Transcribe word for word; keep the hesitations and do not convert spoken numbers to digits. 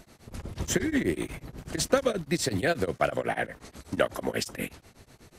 Sí, estaba diseñado para volar, no como este.